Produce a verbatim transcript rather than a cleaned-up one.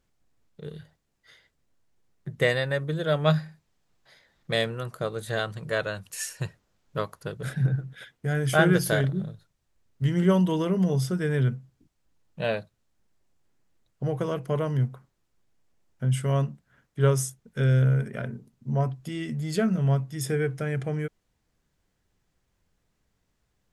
E, Denenebilir ama memnun kalacağının garantisi yok tabii. Yani Ben şöyle de ta- söyleyeyim. Bir milyon dolarım olsa denerim. evet. Ama o kadar param yok. Yani şu an biraz e, yani maddi diyeceğim de maddi sebepten yapamıyorum.